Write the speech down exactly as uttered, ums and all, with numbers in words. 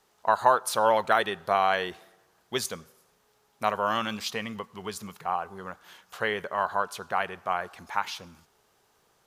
Our hearts are all guided by wisdom, not of our own understanding, but the wisdom of God. We want to pray that our hearts are guided by compassion,